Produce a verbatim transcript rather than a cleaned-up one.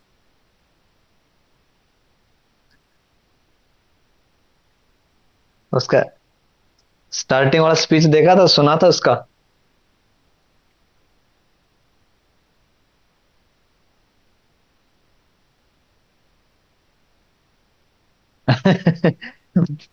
उसका स्टार्टिंग वाला स्पीच देखा था, सुना था उसका।